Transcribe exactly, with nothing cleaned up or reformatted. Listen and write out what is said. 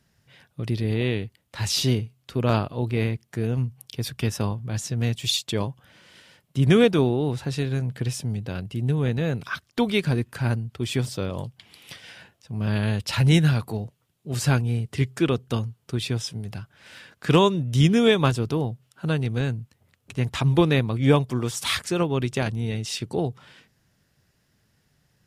우리를 다시 돌아오게끔 계속해서 말씀해 주시죠. 니느웨도 사실은 그랬습니다. 니느웨는 악독이 가득한 도시였어요. 정말 잔인하고 우상이 들끓었던 도시였습니다. 그런 니느웨마저도 하나님은 그냥 단번에 막 유황불로 싹 쓸어버리지 아니시고